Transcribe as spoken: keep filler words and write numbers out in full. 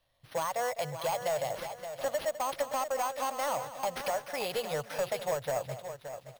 Flatter and get noticed. So visit Boston Proper dot com now and start creating your perfect wardrobe.